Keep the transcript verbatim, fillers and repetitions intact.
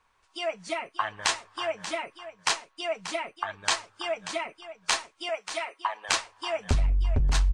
You're a jerk. I know. You're a jerk. You're a jerk. You're a jerk. I know. You're a jerk. You're a jerk. You're a jerk. I know. You're a jerk. You're a jerk.